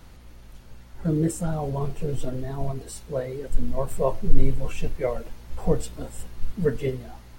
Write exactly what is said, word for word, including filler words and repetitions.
Her missile launchers are now on display at the Norfolk Naval Shipyard, Portsmouth, Virginia.